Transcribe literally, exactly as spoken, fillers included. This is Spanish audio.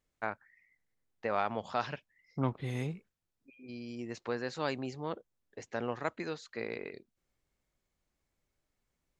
te va a mojar. Ok. Y después de eso, ahí mismo están los rápidos que